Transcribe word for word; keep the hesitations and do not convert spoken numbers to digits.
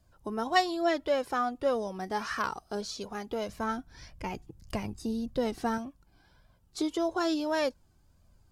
我们会因为对方对我们的好而喜欢对方，感感激对方。蜘蛛会因为